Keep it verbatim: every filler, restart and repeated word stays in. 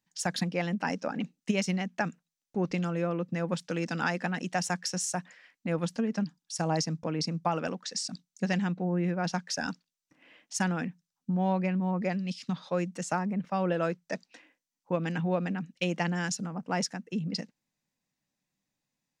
saksan kielen taitoa, niin tiesin, että Putin oli ollut Neuvostoliiton aikana Itä-Saksassa Neuvostoliiton salaisen poliisin palveluksessa, joten hän puhui hyvää saksaa. Sanoin, morgen, morgen, nicht noch heute sagen, faule Leute. Huomenna, huomenna, ei tänään, sanovat laiskat ihmiset.